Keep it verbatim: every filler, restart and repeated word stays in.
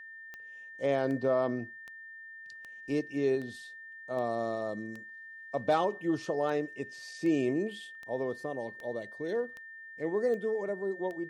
And um, it is um, about Yerushalayim, it seems, although it's not all, all that clear. And we're going to do it whatever what we